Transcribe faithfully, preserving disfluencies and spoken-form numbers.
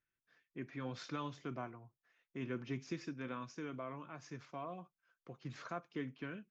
Et puis on se lance le ballon. Et l'objectif, c'est de lancer le ballon assez fort pour qu'il frappe quelqu'un